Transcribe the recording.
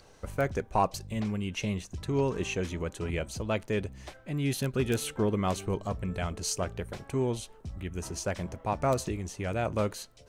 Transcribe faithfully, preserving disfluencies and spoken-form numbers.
effect. It pops in when you change the tool. It shows you what tool you have selected, and you simply just scroll the mouse wheel up and down to select different tools. We'll give this a second to pop out so you can see how that looks.